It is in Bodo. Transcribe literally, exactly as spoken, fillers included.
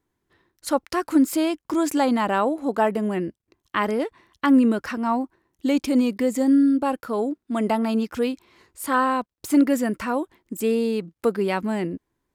सप्ता खुनसे क्रुज लाइनाराव हगारदोंमोन आरो आंनि मोखांआव लैथोनि गोजोन बारखौ मोनदांनायनिख्रुइ साबसिन गोजोनथाव जेबो गैयामोन।